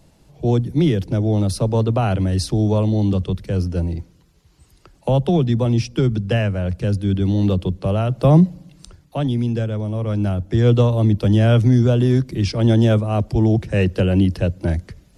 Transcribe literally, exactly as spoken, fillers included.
hogy miért ne volna szabad bármely szóval mondatot kezdeni. A Toldiban is több de-vel kezdődő mondatot találtam. Annyi mindenre van Aranynál példa, amit a nyelvművelők és anyanyelv ápolók helyteleníthetnek.